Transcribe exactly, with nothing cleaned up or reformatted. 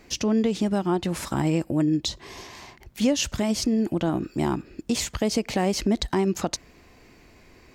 Stunde hier bei Radio Frei und wir sprechen oder ja, ich spreche gleich mit einem Vertreter